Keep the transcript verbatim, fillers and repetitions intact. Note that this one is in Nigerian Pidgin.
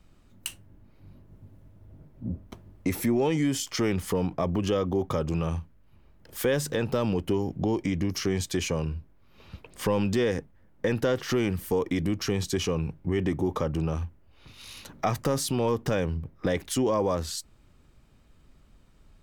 If you wan use train from Abuja go Kaduna, first enter motor go Idu train station. From there, enter train for Idu train station where they go Kaduna. After small time, like two hours,